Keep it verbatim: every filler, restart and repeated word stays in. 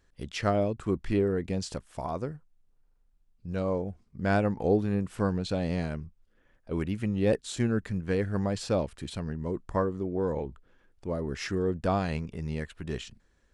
A child to appear against a father? No, madam, old and infirm as I am, I would even yet sooner convey her myself to some remote part of the world, though I were sure of dying in the expedition.